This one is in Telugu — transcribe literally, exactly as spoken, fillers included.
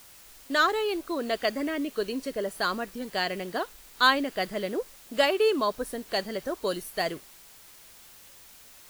నారాయణ్కు ఉన్న కథనాన్ని కుదించగల సామర్థ్యం కారణంగా ఆయన కథలను గై డి మౌపస్సంట్ కథలతో పోలుస్తారు.